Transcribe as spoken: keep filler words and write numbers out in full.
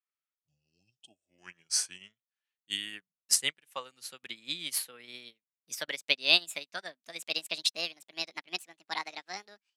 Muito ruim, assim. E sempre falando sobre isso e E sobre a experiência e toda toda a experiência que a gente teve nas primeira na primeira e segunda temporada gravando.